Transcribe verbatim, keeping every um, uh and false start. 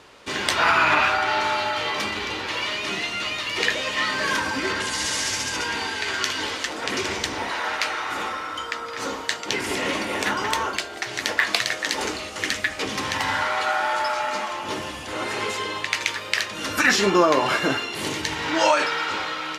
Finishing blow. What?